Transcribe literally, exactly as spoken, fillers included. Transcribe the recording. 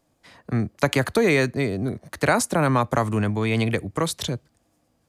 Tak jak to je? Která strana má pravdu, nebo je někde uprostřed?